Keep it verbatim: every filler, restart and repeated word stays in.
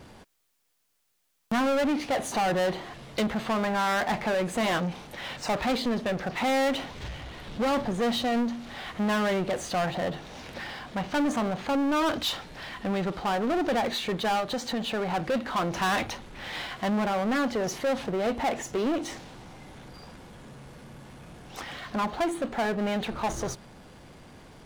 Now we're ready to get started in performing our echo exam. So our patient has been prepared, well positioned, and now ready to get started. My thumb is on the thumb notch, and we've applied a little bit extra gel just to ensure we have good contact. And what I will now do is feel for the apex beat, and I'll place the probe in the intercostal space.